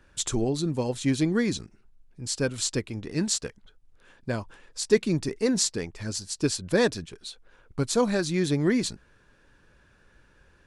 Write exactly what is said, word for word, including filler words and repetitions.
Tools involves using reason instead of sticking to instinct. Now, sticking to instinct has its disadvantages, but so has using reason.